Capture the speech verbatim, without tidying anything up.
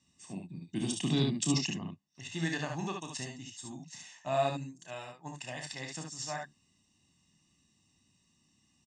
gefunden. Würdest du dem zustimmen? Ich stimme dir da hundertprozentig zu ähm, äh, und greife gleich sozusagen